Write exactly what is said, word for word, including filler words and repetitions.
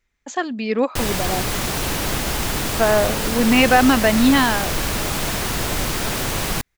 عسل بيروح ويبقى العسل. ف وان هي بقى مبانيها